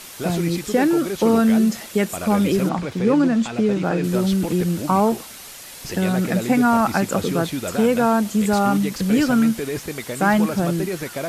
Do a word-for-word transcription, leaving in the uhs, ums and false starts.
bei Mädchen. Und jetzt kommen eben auch die Jungen ins Spiel, weil die Jungen eben auch ähm, Empfänger als auch Überträger dieser Viren sein können.